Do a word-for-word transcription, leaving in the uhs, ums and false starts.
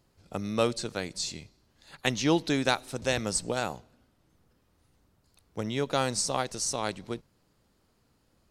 and motivates you. And you'll do that for them as well. When you're going side to side,